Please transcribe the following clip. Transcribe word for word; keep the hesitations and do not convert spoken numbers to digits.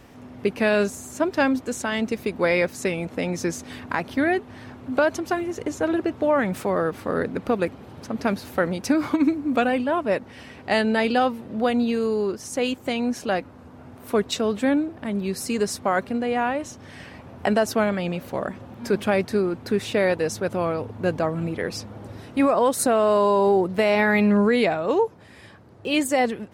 Because sometimes the scientific way of saying things is accurate, but sometimes it's a little bit boring for, for the public. Sometimes for me too, but I love it. And I love when you say things like for children and you see the spark in their eyes. And that's what I'm aiming for, to try to, to share this with all the Darwin leaders. You were also there in Rio. Is that